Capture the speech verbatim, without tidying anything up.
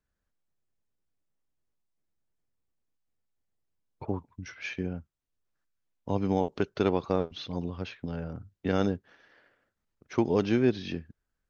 Korkunç bir şey ya. Abi muhabbetlere bakar mısın Allah aşkına ya? Yani çok acı verici.